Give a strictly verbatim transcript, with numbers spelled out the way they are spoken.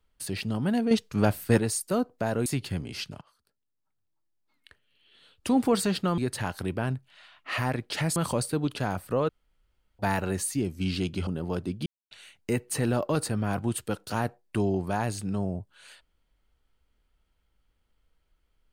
نامه نوشت و فرستاد برای کسی که میشناخت. تو اون پرسشنامه تقریباً هر کس خواسته بود که افراد بررسی ویژگی خانوادگی، اطلاعات مربوط به قد و وزن و